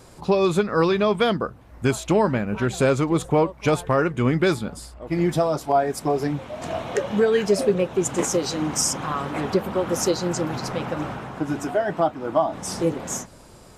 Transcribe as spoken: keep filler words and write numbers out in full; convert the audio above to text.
close in early November. This store manager says it was, quote, just part of doing business. Can you tell us why it's closing? Really, just we make these decisions. Um, they're difficult decisions, and we just make them. Because it's a very popular Vons. It is.